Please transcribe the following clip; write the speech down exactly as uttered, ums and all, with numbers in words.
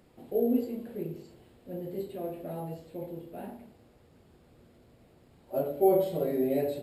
always increase when the discharge valve is throttled back? Unfortunately, the answer